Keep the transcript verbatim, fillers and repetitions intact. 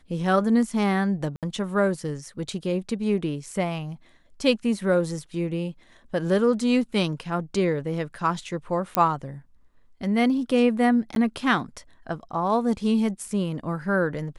He held in his hand the bunch of roses, which he gave to Beauty, saying, "Take these roses, Beauty, but little do you think how dear they have cost your poor father." And then he gave them an account of all that he had seen or heard in the